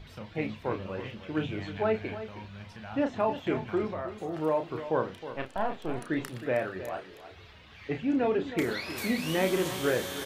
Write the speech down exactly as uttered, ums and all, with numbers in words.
paint formulation to resist flaking. This helps to improve our overall performance and also increases battery life. If you notice here, these negative grids